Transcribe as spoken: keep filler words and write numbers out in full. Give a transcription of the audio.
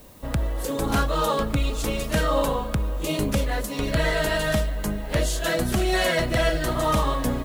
تو هوا پیچیده و این بی‌نظیره، عشق توی دلها